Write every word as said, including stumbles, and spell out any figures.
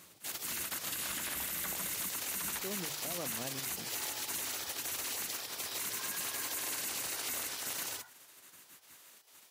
Тоня стала маленькой.